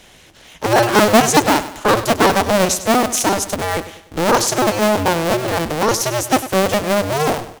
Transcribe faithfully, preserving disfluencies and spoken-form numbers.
And then how is it that prompted by the Holy Spirit says to Mary, "Blessed are you among women, and blessed is the fruit of your womb"?